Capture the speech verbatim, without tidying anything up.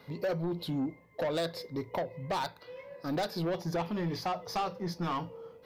be able to collect the cup back, and that is what is happening in the south southeast now.